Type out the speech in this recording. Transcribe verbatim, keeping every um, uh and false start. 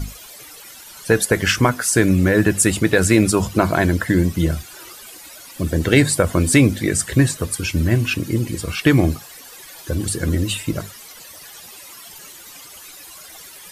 Selbst der Geschmackssinn meldet sich mit der Sehnsucht nach einem kühlen Bier. Und wenn Drews davon singt, wie es knistert zwischen Menschen in dieser Stimmung, dann muss er mir nicht viel.